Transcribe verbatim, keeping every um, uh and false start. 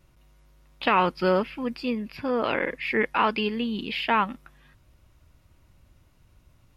沼泽附近策尔是奥地利上